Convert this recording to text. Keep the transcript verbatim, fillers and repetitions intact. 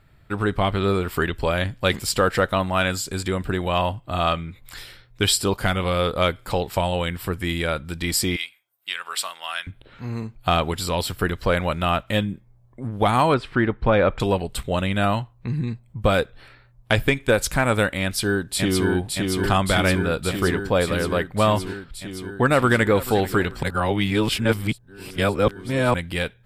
They're pretty popular. They're free to play. Like the Star Trek Online is, is doing pretty well. Um, there's still kind of a, a cult following for the uh, the D C Universe Online, mm-hmm. uh, which is also free to play and whatnot. And WoW is free to play up to level twenty now, mm-hmm. but I think that's kind of their answer to, answer, to answer, combating answer, the, the free to play. They're like, well, answer, we're never going to go full free to play. All we will get